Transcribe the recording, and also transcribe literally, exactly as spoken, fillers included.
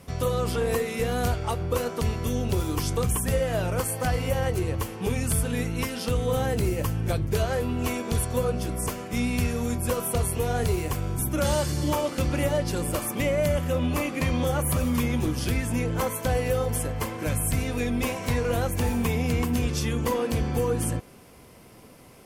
Тоже я об этом думаю, что все расстояния, мысли и желания когда-нибудь кончатся и уйдет сознание. Страх плохо прячется за смехом и гримасами. Мы в жизни остаемся красивыми и разными. Ничего не бойся.